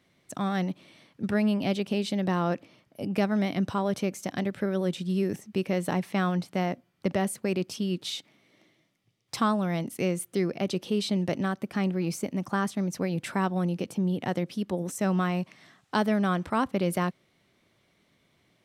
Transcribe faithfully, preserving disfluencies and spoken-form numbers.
on bringing education about government and politics to underprivileged youth, because I found that the best way to teach tolerance is through education, but not the kind where you sit in the classroom. It's where you travel and you get to meet other people. So my other nonprofit is actually